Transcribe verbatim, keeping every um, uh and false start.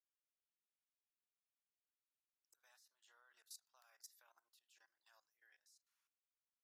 The vast majority of supplies fell into German-held areas.